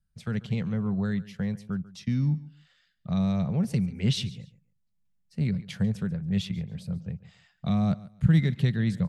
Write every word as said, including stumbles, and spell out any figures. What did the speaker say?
I can't remember where he transferred to. Uh, I want to say Michigan. Say he like transferred to Michigan or something. Uh, pretty good kicker. He's gone.